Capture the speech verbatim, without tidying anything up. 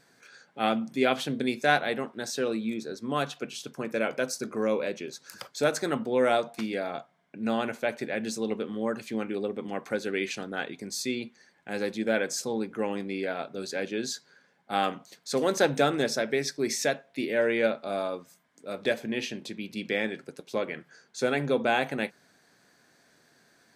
Um, the option beneath that I don't necessarily use as much, but just to point that out, that's the grow edges. So that's going to blur out the uh, non-affected edges a little bit more. If you want to do a little bit more preservation on that, you can see as I do that, it's slowly growing the uh, those edges. Um, so once I've done this, I basically set the area of, of definition to be debanded with the plugin. So then I can go back and I